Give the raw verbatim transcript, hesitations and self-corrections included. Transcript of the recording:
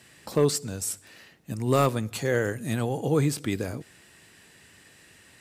closeness and love and care, and it will always be that.